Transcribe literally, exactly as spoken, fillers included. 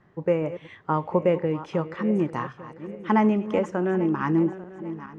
고백, 어, 고백을 기억합니다. 하나님께서는 많은